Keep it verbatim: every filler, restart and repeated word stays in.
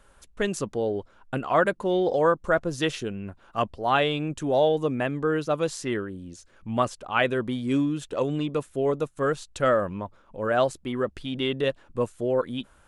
principle, an article or a preposition applying to all the members of a series must either be used only before the first term or else be repeated before each